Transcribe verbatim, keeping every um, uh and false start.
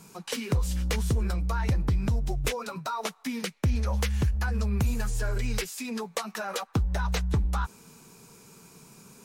Magkilos, puso ng bayan, binubugo ng bawat Pilipino. Tanongin ang sarili, sino bang karapat dapat yung pa